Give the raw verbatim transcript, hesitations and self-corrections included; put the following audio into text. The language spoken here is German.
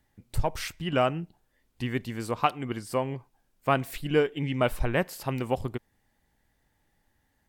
Top-Spielern, die wir, die wir so hatten über die Saison, waren viele irgendwie mal verletzt, haben eine Woche ge-